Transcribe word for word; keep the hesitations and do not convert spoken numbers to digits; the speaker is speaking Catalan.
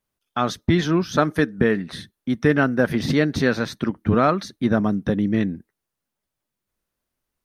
Els pisos s'han fet vells i tenen deficiències estructurals i de manteniment.